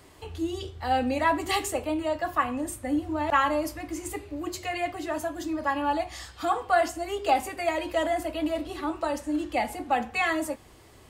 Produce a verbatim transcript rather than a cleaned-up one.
कि uh, मेरा अभी तक सेकेंड ईयर का फाइनल्स नहीं हुआ है, बता रहे हैं इसमें किसी से पूछ कर या कुछ वैसा कुछ नहीं बताने वाले। हम पर्सनली कैसे तैयारी कर रहे हैं सेकेंड ईयर की, हम पर्सनली कैसे पढ़ते आए हैं